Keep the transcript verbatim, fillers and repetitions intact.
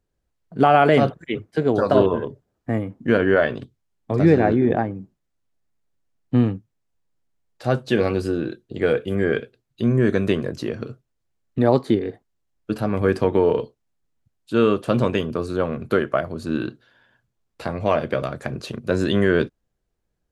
拉拉链，它对，这个我叫倒是，做哎，越来越爱你，我越来但是越爱你。嗯，它基本上就是一个音乐音乐跟电影的结合，了解。就他们会透过就传统电影都是用对白或是谈话来表达感情，但是音乐